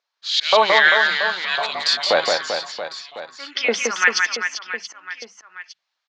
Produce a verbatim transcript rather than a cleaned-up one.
Show here. Welcome to Quest. Thank you so much.